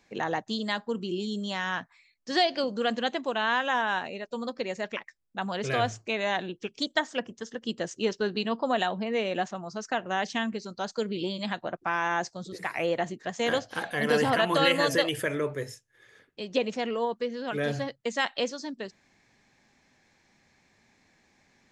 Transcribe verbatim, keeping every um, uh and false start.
la latina, curvilínea. Entonces, que durante una temporada la, era, todo el mundo quería ser flaca. Las mujeres todas Claro. que eran flaquitas, flaquitas, flaquitas. Y después vino como el auge de las famosas Kardashian, que son todas curvilíneas, acuerpadas, con sus caderas y A- traseros. a- Entonces ahora todo el Agradezcámosle a mundo, Jennifer López. eh, Jennifer López, eso, Claro. entonces esa, eso se empezó